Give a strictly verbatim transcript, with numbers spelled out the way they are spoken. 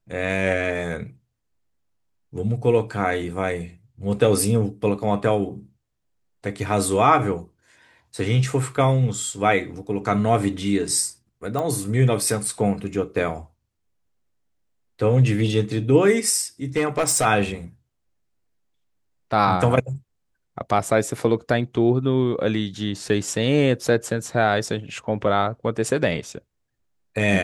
É, vamos colocar aí, vai. Um hotelzinho, colocar um hotel até que razoável. Se a gente for ficar uns, vai, vou colocar nove dias, vai dar uns mil e novecentos conto de hotel. Então divide entre dois e tem a passagem. Então vai. Tá. A passagem você falou que tá em torno ali de seiscentos, setecentos reais se a gente comprar com antecedência.